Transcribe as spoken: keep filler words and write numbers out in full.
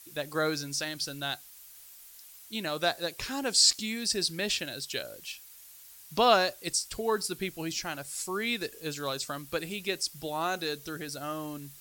that grows in Samson that, you know, that, that kind of skews his mission as judge. But it's towards the people he's trying to free the Israelites from, but he gets blinded through his own